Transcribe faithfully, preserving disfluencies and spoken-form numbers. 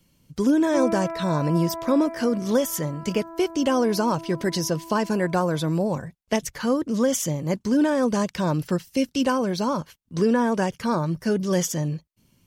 Blue Nile dot com and use promo code LISTEN to get fifty dollars off your purchase of five hundred dollars or more. That's code LISTEN at Blue Nile dot com for fifty dollars off. Blue Nile dot com, code LISTEN.